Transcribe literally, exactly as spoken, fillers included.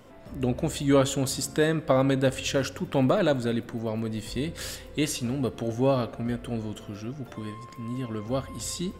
Donc configuration système, paramètres d'affichage tout en bas, là vous allez pouvoir modifier. Et sinon, bah, pour voir à combien tourne votre jeu, vous pouvez venir le voir ici